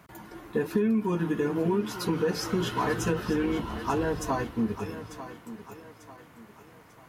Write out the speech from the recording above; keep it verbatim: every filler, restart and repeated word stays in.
Der Film wurde wiederholt zum besten Schweizer Film aller Zeiten gewählt.